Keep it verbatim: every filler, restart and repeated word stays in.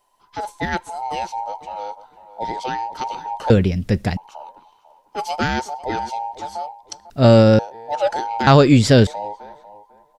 可怜的感觉。呃，他会预设